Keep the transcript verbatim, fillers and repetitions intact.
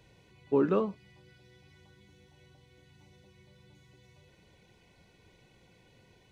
Folder.